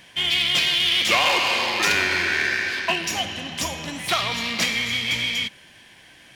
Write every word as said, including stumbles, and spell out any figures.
Zombie. A walking, talking zombie.